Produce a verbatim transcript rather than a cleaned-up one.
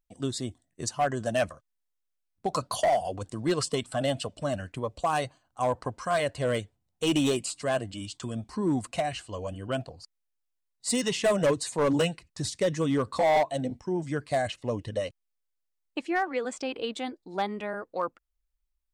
Lucy is harder than ever. Book a call with the Real Estate Financial Planner to apply our proprietary eighty-eight strategies to improve cash flow on your rentals. See the show notes for a link to schedule your call and improve your cash flow today. If you're a real estate agent, lender, or